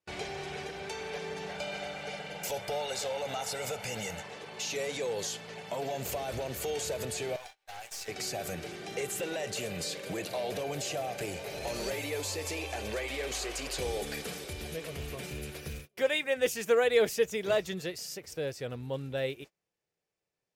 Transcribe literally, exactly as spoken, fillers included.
Football is all a matter of opinion. Share yours. oh one five one four seven two oh nine six seven. It's The Legends with Aldo and Sharpie on Radio City and Radio City Talk. Good evening, this is the Radio City Legends. It's six thirty on a Monday.